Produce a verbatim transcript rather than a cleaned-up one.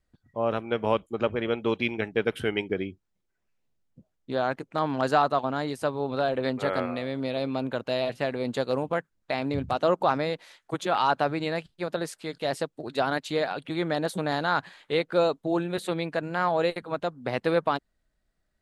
और हमने बहुत मतलब करीबन दो तीन घंटे तक स्विमिंग करी। यार कितना मजा आता होगा ना ये सब, वो मतलब एडवेंचर करने हाँ। में मेरा भी मन करता है ऐसे एडवेंचर करूं, पर टाइम नहीं मिल पाता। और को हमें कुछ आता भी नहीं ना कि मतलब इसके कैसे पू- जाना चाहिए, क्योंकि मैंने सुना है ना, एक पूल में स्विमिंग करना और एक मतलब बहते हुए पानी